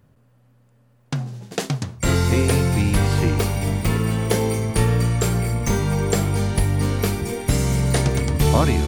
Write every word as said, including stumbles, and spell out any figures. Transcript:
Audio